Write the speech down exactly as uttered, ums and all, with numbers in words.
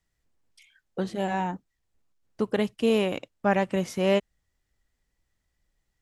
O sea, ¿tú crees que para crecer